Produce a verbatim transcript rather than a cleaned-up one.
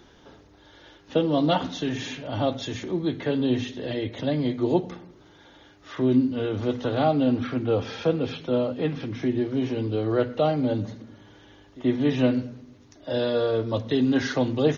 fünfundachtzig hat sich angekündigt, eine kleine Gruppe von äh, Veteranen von der fünften Infantry Division, der Red Diamond Division, äh, mit denen ich schon Brief